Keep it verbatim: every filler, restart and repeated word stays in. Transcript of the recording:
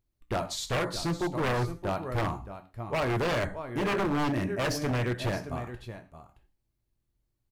start simple growth dot com. While you're there, enter to win an Estimator chatbot.